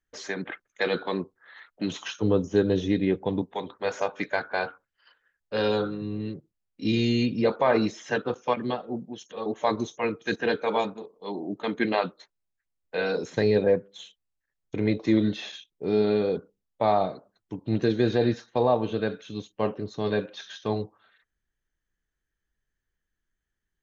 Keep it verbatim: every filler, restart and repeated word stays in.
sempre, era quando, como se costuma dizer na gíria, quando o ponto começa a ficar caro. Um, e, e, opá, e de certa forma o, o, o facto do Sporting poder ter acabado o, o campeonato uh, sem adeptos permitiu-lhes, uh, pá, porque muitas vezes era isso que falava, os adeptos do Sporting são adeptos que estão